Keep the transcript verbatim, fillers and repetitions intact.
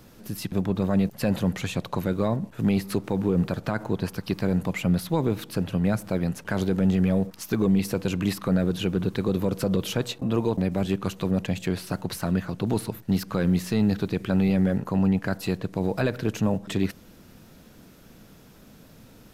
Wybudowanie centrum przesiadkowego w miejscu po byłym tartaku. To jest taki teren poprzemysłowy w centrum miasta, więc każdy będzie miał z tego miejsca też blisko nawet, żeby do tego dworca dotrzeć. Drugą, najbardziej kosztowną częścią jest zakup samych autobusów niskoemisyjnych. Tutaj planujemy komunikację typowo elektryczną, czyli